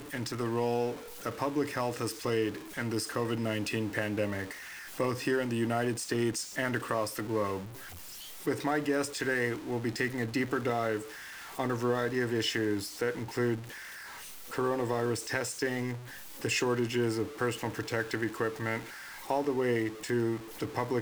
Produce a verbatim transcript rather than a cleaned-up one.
into the role that public health has played in this COVID nineteen pandemic, both here in the United States and across the globe. With my guest today, we'll be taking a deeper dive on a variety of issues that include coronavirus testing, the shortages of personal protective equipment, all the way to the public